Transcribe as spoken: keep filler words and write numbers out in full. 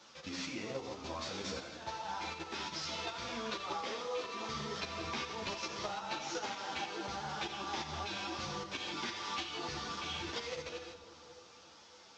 fiel à nossa liberdade. Se caminho você passa,